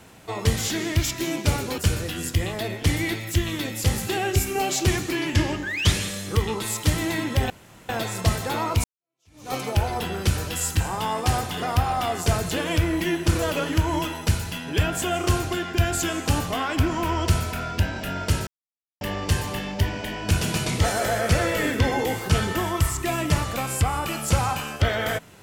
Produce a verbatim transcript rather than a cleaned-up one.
Шишки до царские и птицы здесь нашли приют. Русские с богатства чудотворные с молока за деньги продают. Лесорубы песенку поют. Эй, ухнем, русская красавица.